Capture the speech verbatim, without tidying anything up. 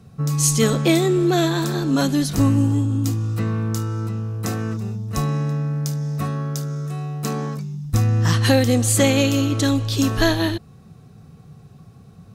Still in my mother's womb. I heard him say, don't keep her